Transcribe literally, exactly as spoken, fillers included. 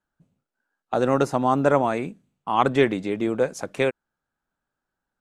അതിനോട് സമാന്തരമായി R J D J ഡിയുടെ സഖ്യ